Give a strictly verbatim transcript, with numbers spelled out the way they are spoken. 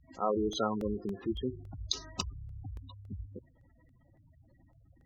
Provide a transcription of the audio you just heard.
audio sound on the computer.